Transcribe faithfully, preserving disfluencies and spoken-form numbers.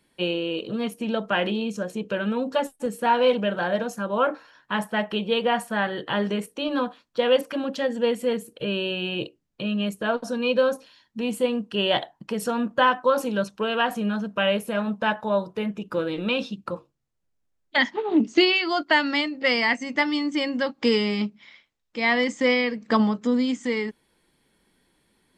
eh, un estilo París o así, pero nunca se sabe el verdadero sabor hasta que llegas al, al destino. Ya ves que muchas veces eh, en Estados Unidos dicen que, que son tacos y los pruebas y no se parece a un taco auténtico de México. Sí, justamente, así también siento que, que ha de ser, como tú dices.